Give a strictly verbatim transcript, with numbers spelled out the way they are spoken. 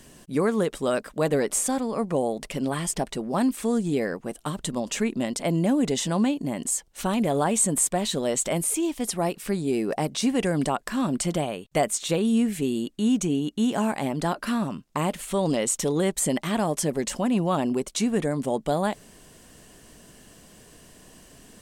Your lip look, whether it's subtle or bold, can last up to one full year with optimal treatment and no additional maintenance. Find a licensed specialist and see if it's right for you at Juvederm dot com today. That's J U V E D E R M dot com. Add fullness to lips in adults over twenty-one with Juvederm Volbella.